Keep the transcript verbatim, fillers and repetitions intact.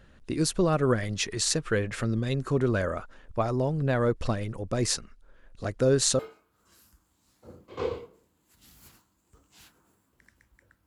The Uspallata Range is separated from the main Cordillera by a long narrow plain or basin, like those so